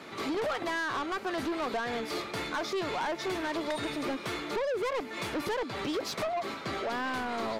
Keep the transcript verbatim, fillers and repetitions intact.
You know what? Nah, I'm not gonna do no diamonds. Actually, actually, not even go get some diamonds. What is that? A, is that a beach ball? Wow.